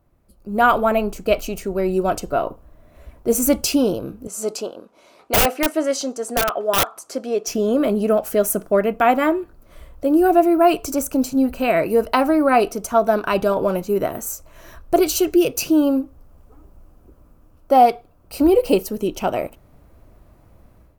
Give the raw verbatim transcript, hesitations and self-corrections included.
not wanting to get you to where you want to go. This is a team. This is a team. Now, if your physician does not want to be a team and you don't feel supported by them, then you have every right to discontinue care. You have every right to tell them, I don't want to do this. But it should be a team that communicates with each other.